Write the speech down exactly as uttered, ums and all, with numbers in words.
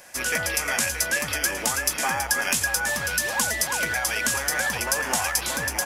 sixty minutes to one five minutes. You have a clearance to load lock.